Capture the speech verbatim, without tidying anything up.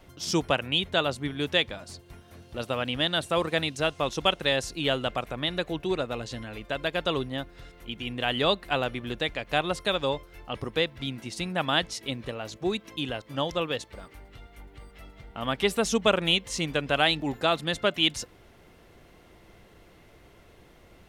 Supernit a les biblioteques. L'esdeveniment està organitzat pel Super tres i el Departament de Cultura de la Generalitat de Catalunya i tindrà lloc a la Biblioteca Carles Cardó el proper vint-i-cinc de maig entre les vuit i les nou del vespre. Amb aquesta Supernit s'intentarà inculcar als més petits